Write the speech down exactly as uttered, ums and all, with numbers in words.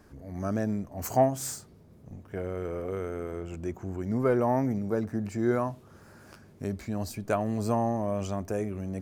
On m'amène en France, donc euh, je découvre une nouvelle langue, une nouvelle culture. Et puis ensuite, à onze ans, j'intègre une